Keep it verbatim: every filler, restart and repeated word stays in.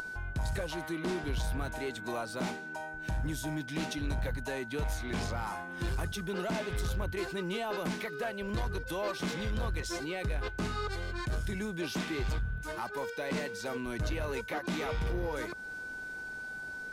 Скажи, ты любишь смотреть в глаза незамедлительно, когда идет слеза? А тебе нравится смотреть на небо, когда немного дождь, немного снега? Ты любишь петь, а повторять за мной делай, как я, пой.